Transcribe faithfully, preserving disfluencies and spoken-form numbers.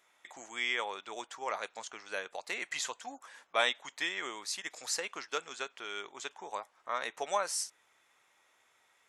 découvrir de retour la réponse que je vous avais apportée, et puis surtout bah, écouter aussi les conseils que je donne aux autres, aux autres coureurs. Hein. Et pour moi,